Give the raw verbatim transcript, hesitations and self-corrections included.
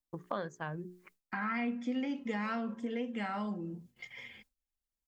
Sou fã, sabe? Ai, que legal, que legal.